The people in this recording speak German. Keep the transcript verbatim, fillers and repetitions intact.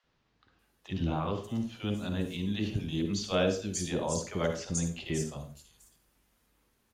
Die Larven führen eine ähnliche Lebensweise wie die ausgewachsenen Käfer.